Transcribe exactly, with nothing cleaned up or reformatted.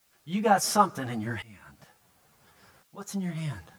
You got something in your hand. What's in your hand?